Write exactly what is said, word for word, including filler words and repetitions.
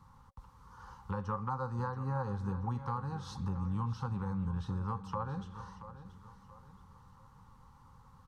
La jornada diària és de vuit hores de dilluns a divendres i de dotze hores